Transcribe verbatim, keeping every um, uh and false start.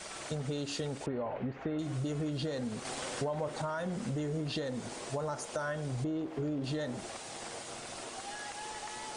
in Haitian Creole. We say Berigen. One more time, Berigen. One last time, Berigen.